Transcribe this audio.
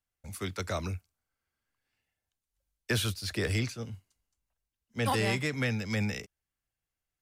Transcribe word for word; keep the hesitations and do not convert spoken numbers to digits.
Jeg følte dig gammel. Jeg synes, det sker hele tiden. Men Nå, det er ja. ikke, men, men